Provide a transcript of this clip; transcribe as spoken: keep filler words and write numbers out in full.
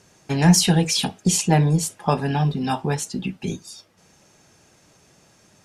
Une insurrection islamiste provenant du nord-ouest du pays.